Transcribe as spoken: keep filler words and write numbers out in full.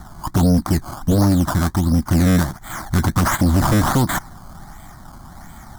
Хтоники, воины литературный календарь. Это почти восемьсот